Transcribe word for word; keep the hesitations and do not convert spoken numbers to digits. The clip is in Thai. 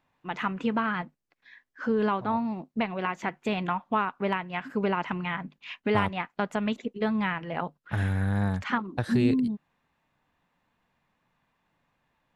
มาทำที่บ้าน คือเราครตั้อบงแบ่งเวลาชัดเจนเนาะว่าเวลาเนี้ยคือเวลาทำงาน เวคลารับเนี้ยเราจะไม่คิดเรื่องงานแล้วอ่าทก็ำ อืคือม